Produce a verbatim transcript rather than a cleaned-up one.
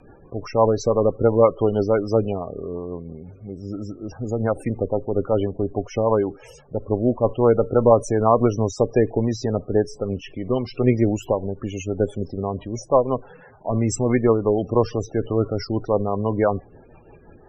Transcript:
pokušavaju sada da prevlada, to im je zadnja, zadnja finta, tako da kažem, koji pokušavaju da provuka, to je da prebace nadležnost sa te komisije na predstavnički dom, što nigdje u Ustavu ne piše, što je definitivno antiustavno, a mi smo vidjeli da u prošlosti je trojka šutila na mnoge